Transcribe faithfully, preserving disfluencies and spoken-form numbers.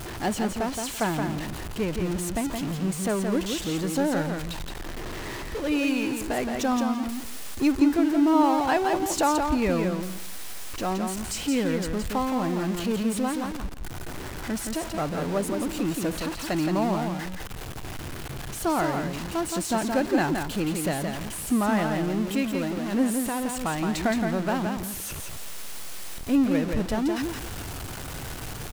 as her best friend gave him the spanking he so richly deserved. "Please," begged John, "you can go to the mall. I won't stop you." John's tears were falling on Katie's lap. Her stepbrother wasn't looking so tough anymore. "Sorry, that's just not good enough," Katie said, smiling and giggling at his satisfying turn of events. Ingrid put down the